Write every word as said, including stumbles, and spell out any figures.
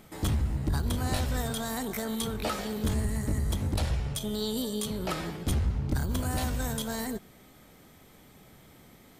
அம்மாவை வாங்க முடியுமா நீயும் அம்மாவை வாங்க